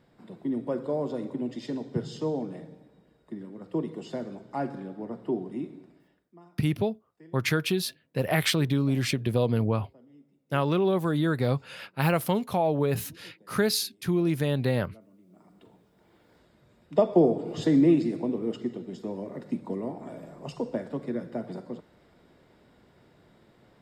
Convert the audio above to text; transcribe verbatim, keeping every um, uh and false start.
Quindi un qualcosa in cui non ci siano persone, quindi lavoratori che osservano altri lavoratori. People or churches that actually do leadership development well. Now, a little over a year ago, I had a phone call with Chris Tooley Van Dam. Dopo sei mesi, quando avevo scritto questo articolo, eh, ho scoperto che in realtà questa cosa